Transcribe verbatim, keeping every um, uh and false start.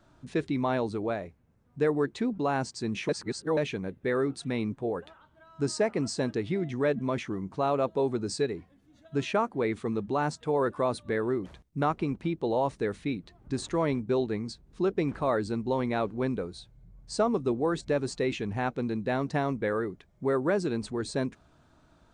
fifty miles away. There were two blasts in succession at Beirut's main port. The second sent a huge red mushroom cloud up over the city. The shockwave from the blast tore across Beirut, knocking people off their feet, destroying buildings, flipping cars and blowing out windows. Some of the worst devastation happened in downtown Beirut, where residents were sent